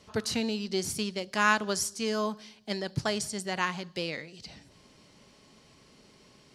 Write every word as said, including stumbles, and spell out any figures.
opportunity to see that God was still in the places that I had buried.